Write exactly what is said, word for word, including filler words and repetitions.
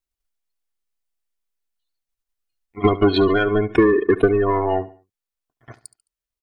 No, pues yo realmente he tenido